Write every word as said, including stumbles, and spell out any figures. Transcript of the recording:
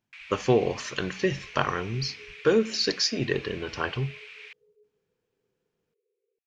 The fourth and fifth Barons both succeeded in the title.